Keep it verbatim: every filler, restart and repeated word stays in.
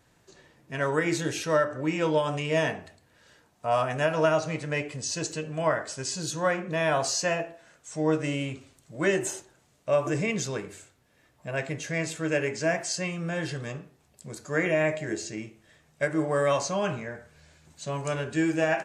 and a razor sharp wheel on the end. Uh, and that allows me to make consistent marks. This is right now set for the width of the hinge leaf. And I can transfer that exact same measurement with great accuracy everywhere else on here. So I'm going to do that.